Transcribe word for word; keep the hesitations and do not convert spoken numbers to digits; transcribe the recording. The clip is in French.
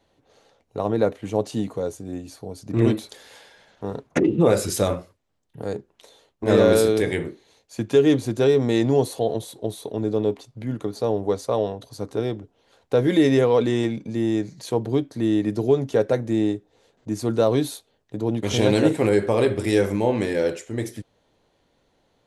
l'armée la plus gentille, quoi. C'est, ils sont, c'est des Mm. brutes. Ouais. Ouais, c'est ça. Ouais. Non, Mais non, mais c'est euh, terrible. c'est terrible, c'est terrible. Mais nous, on se rend- on, se- on se- on est dans notre petite bulle comme ça, on voit ça, on trouve ça terrible. T'as vu les, les, les, les- sur Brut, les, les drones qui attaquent des, des soldats russes, les drones J'ai ukrainiens un qui, ami a- qui en avait parlé brièvement, mais euh, tu peux m'expliquer?